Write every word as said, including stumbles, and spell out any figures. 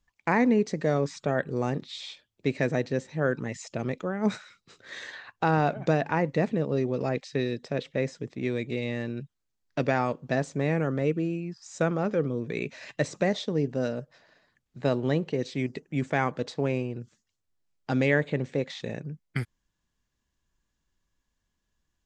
I need to go start lunch because I just heard my stomach growl. Uh, Okay. but I definitely would like to touch base with you again about Best Man or maybe some other movie, especially the the linkage you d- you found between American Fiction